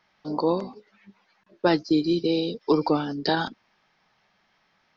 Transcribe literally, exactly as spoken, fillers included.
ngo bagirire u Rwanda